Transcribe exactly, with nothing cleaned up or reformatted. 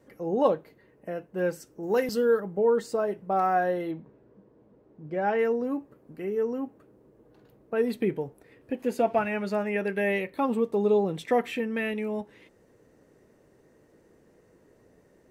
look at this laser bore sight by Gaialoop, Gaialoop, by these people. Picked this up on Amazon the other day. It comes with the little instruction manual.